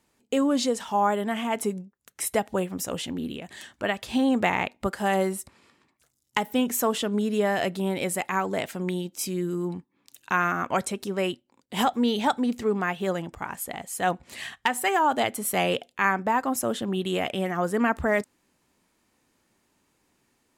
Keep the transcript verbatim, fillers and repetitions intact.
it was just hard, and I had to step away from social media. But I came back because I think social media, again, is an outlet for me to um, articulate, help me, help me through my healing process. So I say all that to say I'm back on social media, and I was in my prayer